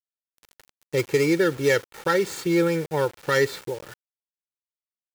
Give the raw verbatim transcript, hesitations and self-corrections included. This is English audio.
It could either be a price ceiling or a price floor.